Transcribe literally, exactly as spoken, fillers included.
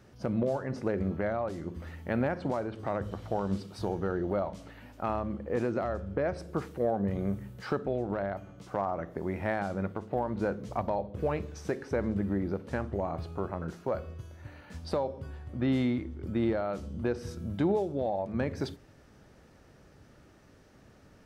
some more insulating value, and that's why this product performs so very well. Um, it is our best performing triple wrap product that we have, and it performs at about zero point six seven degrees of temp loss per one hundred foot. So the, the, uh, this dual wall makes this